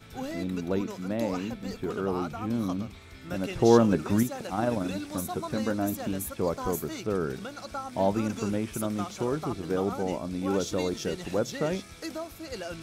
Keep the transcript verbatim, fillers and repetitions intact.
in late May into early June, and a tour on the Greek islands from September nineteenth to October third. All the information on these tours is available on the U S L H S website.